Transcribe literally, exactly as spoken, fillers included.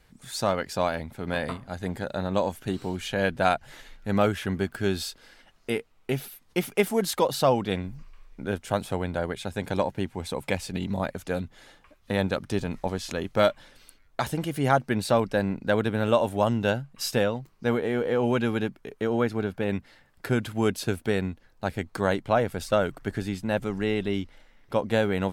so exciting for me, I think, and a lot of people shared that emotion because it if if if Woods got sold in the transfer window, which I think a lot of people were sort of guessing he might have done, he ended up didn't, obviously, but I think if he had been sold, then there would have been a lot of wonder still. There it, it would have, would have it always would have been, could Woods have been like a great player for Stoke, because he's never really got going.